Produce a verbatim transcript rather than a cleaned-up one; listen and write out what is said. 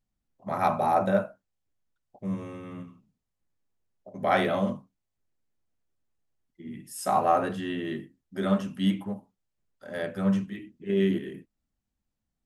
uma rabada com, com baião e salada de grão de bico, é, grão de bico e